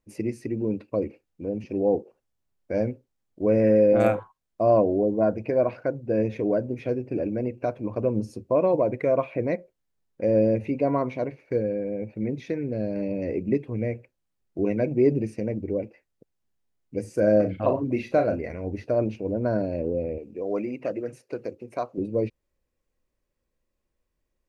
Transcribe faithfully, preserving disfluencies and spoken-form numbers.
ثلاثة ثلاثة فاصلة خمسة اللي هو مش الواو، فاهم؟ و اه. اه وبعد كده راح خد ش- وقدم شهاده الالماني بتاعته اللي خدها من السفاره، وبعد كده راح هناك آه، في جامعه مش عارف آه، في منشن آه، قبلته هناك، وهناك بيدرس هناك دلوقتي. بس آه، طبعا اه. بيشتغل، يعني هو بيشتغل شغلانه، آه، هو ليه تقريبا ستة وثلاثين ساعه في الاسبوع.